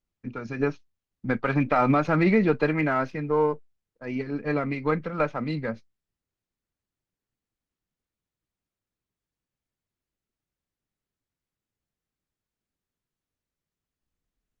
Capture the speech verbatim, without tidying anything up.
Entonces ellas me presentaban más amigas y yo terminaba siendo ahí el, el amigo entre las amigas.